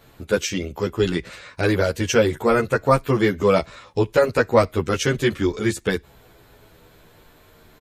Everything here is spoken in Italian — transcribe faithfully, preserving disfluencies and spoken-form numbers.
quelli arrivati, cioè il quarantaquattro virgola ottantaquattro per cento in più rispetto